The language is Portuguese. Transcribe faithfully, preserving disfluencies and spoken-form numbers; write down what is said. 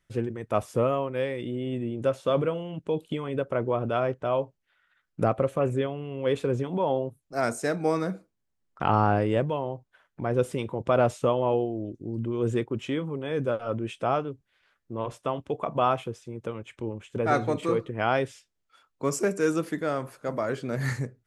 de alimentação, né? E ainda sobra um pouquinho ainda para guardar e tal. Dá para fazer um extrazinho bom. Ah, assim é bom, né? Aí é bom. Mas assim, em comparação ao o do executivo, né, da, do estado, nosso tá um pouco abaixo, assim, então, tipo, uns Ah, trezentos e e vinte e quanto? oito reais. Com certeza fica, fica baixo, né?